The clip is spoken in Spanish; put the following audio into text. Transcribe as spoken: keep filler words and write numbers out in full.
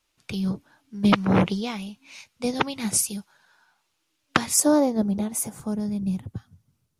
antiguo Memoriae denominació pasó a denominarse Foro de Nerva.